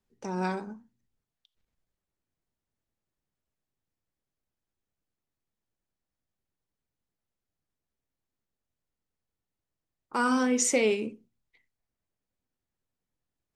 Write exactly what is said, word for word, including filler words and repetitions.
Tá. Ai, sei.